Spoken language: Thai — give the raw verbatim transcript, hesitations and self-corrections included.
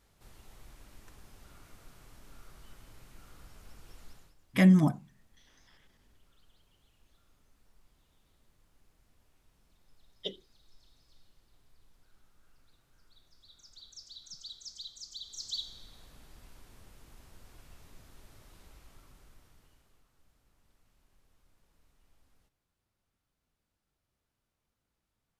กันหมด